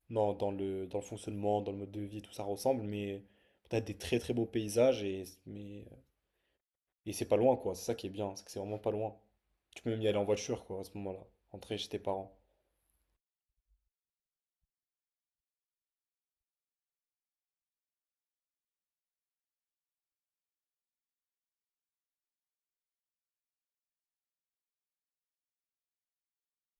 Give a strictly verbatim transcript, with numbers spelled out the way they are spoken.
Non, dans le, dans le fonctionnement, dans le mode de vie, tout ça ressemble, mais peut-être des très très beaux paysages et, mais, et c'est pas loin quoi, c'est ça qui est bien, c'est que c'est vraiment pas loin. Tu peux même y aller en voiture quoi à ce moment-là, rentrer chez tes parents.